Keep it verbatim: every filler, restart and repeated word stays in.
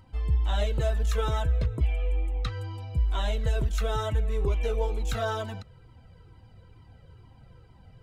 I ain't never trying, I ain't never trying to be what they want me trying to be.